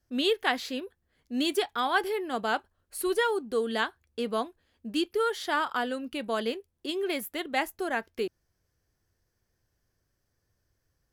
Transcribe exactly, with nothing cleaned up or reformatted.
মীর কাসিম নিজে আওয়াধের নবাব সুজা উদ দৌলা এবং দ্বিতীয় শাহ আলমকে বলেন ইংরেজদের ব্যস্ত রাখতে।